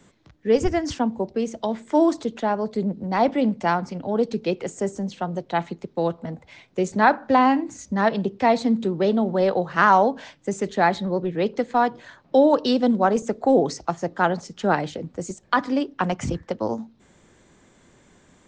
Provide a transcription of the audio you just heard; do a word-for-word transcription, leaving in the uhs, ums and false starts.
Residents from Koppies are forced to travel to neighbouring towns in order to get assistance from the traffic department. There's no plans, no indication to when or where or how the situation will be rectified, or even what is the cause of the current situation. This is utterly unacceptable.